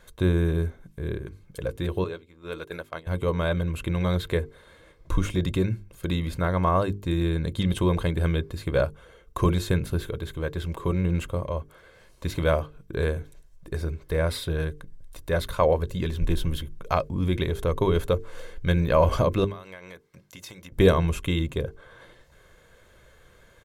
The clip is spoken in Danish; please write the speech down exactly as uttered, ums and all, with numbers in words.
det, øh, eller det råd, jeg vil give videre, eller den erfaring, jeg har gjort mig, er, at man måske nogle gange skal pushe lidt igen, fordi vi snakker meget i den agile metode omkring det her med, at det skal være kundecentrisk, og det skal være det, som kunden ønsker, og det skal være øh, altså deres, øh, deres krav og værdier, ligesom det, som vi skal udvikle efter og gå efter. Men jeg har oplevet mange gange, at de ting, de beder om, måske ikke er